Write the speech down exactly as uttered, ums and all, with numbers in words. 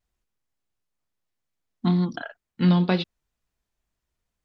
Mhm. Non, pas du